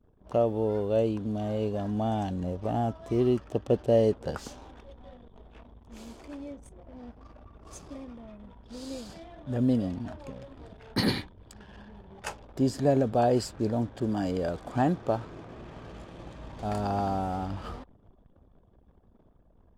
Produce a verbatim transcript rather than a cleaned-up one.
Tabo gai maega mane va tirita potatoes. Can you uh, explain the meaning? The meaning, okay. These lullabies belong to my uh, grandpa. Uh,